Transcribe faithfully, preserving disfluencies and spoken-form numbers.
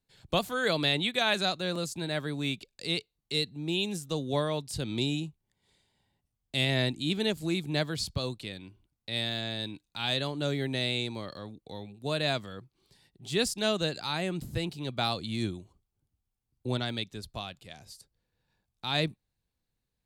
But for real, man, you guys out there listening every week, it it means the world to me. And even if we've never spoken and I don't know your name or, or, or whatever, just know that I am thinking about you when I make this podcast. I